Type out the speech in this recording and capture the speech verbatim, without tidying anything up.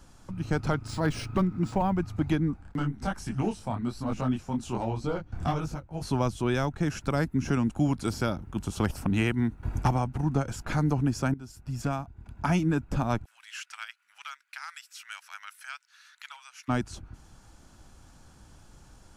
Ich hätte halt zwei Stunden vor Arbeitsbeginn mit dem Taxi losfahren müssen, wahrscheinlich von zu Hause. Aber das ist halt auch sowas so, ja okay, streiken, schön und gut, ist ja gutes Recht von jedem. Aber Bruder, es kann doch nicht sein, dass dieser eine Tag, wo die streiken, wo dann gar nichts mehr auf einmal fährt, genau das schneit's.